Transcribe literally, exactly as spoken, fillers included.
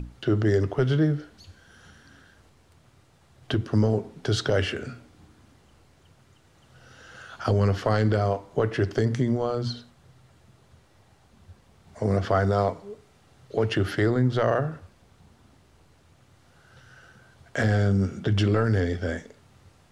to be inquisitive, to promote discussion. I want to find out what your thinking was. I want to find out what your feelings are. And did you learn anything?